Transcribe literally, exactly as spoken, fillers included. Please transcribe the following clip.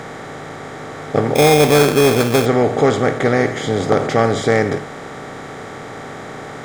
I'm all about those invisible cosmic connections that transcend